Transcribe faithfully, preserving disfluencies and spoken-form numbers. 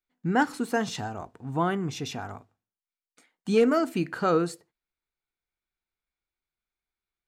مخصوصا شراب. واین میشه شراب. The Amalfi Coast